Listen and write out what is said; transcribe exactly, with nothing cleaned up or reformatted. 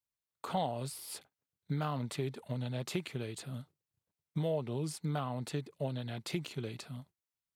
casts mounted on an articulator, models mounted on an articulator.